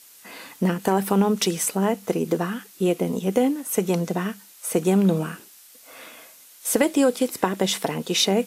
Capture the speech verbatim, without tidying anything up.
na telefónnom čísle tri dva jeden jeden sedem dva sedem nula. Svätý otec pápež František